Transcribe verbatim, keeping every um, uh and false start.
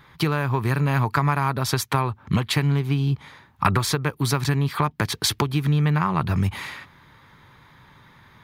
Tilého věrného kamaráda se stal mlčenlivý a do sebe uzavřený chlapec s podivnými náladami.